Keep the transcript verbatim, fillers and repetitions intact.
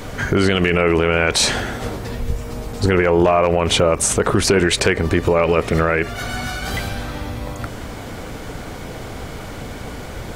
This is going to be an ugly match. There's going to be a lot of one-shots. The Crusaders taking people out left and right.